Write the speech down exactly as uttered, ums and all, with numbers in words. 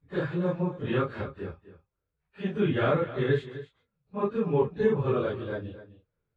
ଏହା ମୋ ପ୍ରିୟ ଖାଦ୍ୟ, କିନ୍ତୁ ୟାର ଟେଷ୍ଟ ମତେ ମୋଟେ ଭଲ ଲାଗିଲାନି।